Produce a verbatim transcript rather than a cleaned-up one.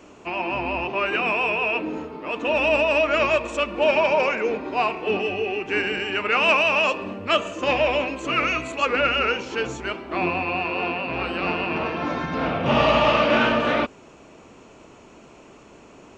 А я готовятся к бою орудия в ряд, на солнце зловеще сверкая.